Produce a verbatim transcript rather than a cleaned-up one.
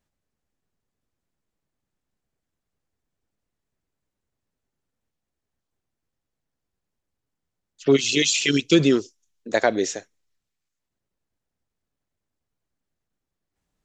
Fugiu os filmes tudinho da cabeça.